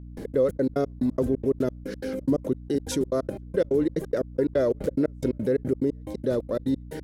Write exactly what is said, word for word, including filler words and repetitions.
da waɗannan magunguna, amma ku iya cewa da wuri ake amfani da waɗannan sinadarai domin yaki da ƙwari